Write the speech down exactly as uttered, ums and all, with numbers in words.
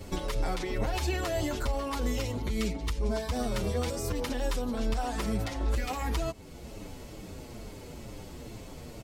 I'll be right here when you're calling me. My love, you're the sweetness of my life. You're the